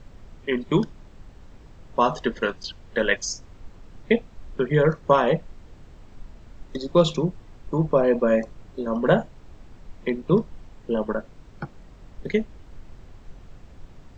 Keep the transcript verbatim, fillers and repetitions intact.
into path difference del x. Okay, so here phi is equals to two pi by lambda into lambda. Okay,